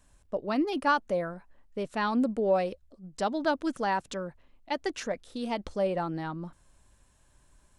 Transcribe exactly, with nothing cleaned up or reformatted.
But when they got there, they found the boy doubled up with laughter at the trick he had played on them.